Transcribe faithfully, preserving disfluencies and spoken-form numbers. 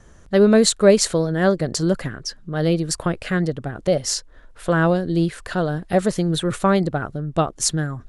They were most graceful and elegant to look at. My lady was quite candid about this. Flower, leaf, colour, everything was refined about them but the smell.